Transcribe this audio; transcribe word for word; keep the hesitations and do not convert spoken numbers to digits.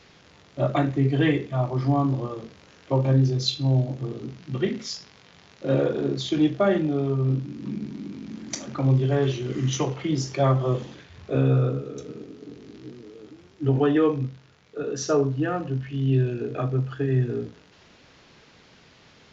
euh, intégrer et à rejoindre euh, l'organisation euh, BRICS, euh, ce n'est pas une, comment dirais-je, une surprise, car euh, le royaume euh, saoudien, depuis euh, à peu près euh,